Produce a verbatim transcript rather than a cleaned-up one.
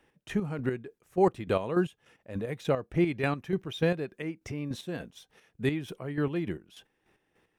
two hundred forty dollars, and X R P down two percent at eighteen cents. These are your leaders.